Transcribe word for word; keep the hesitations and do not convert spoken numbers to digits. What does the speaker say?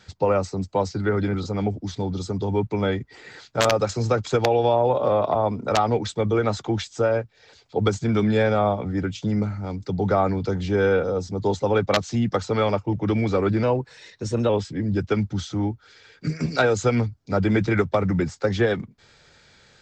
spal, já jsem spal asi dvě hodiny, protože jsem nemohl usnout, protože jsem toho byl plnej. Tak jsem se tak převaloval a ráno už jsme byli na zkoušce v obecním domě na výročním tobogánu, takže jsme to oslavili prací, pak jsem jel na chvilku domů za rodinou, kde jsem dal svým dětem pusu a jel jsem na Dimitry do Pardubic, takže